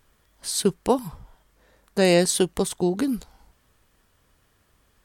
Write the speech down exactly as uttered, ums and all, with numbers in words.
Suppa, det er Suppaskogen.